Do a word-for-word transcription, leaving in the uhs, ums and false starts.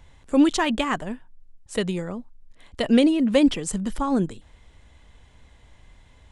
"From which I gather," said the Earl, "that many adventures have befallen thee."